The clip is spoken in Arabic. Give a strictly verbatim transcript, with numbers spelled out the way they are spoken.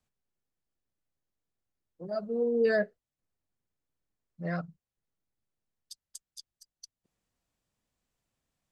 يا ابويا. يا